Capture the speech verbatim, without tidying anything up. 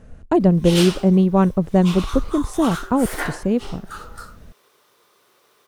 I don't believe any one of them would put himself out to save her.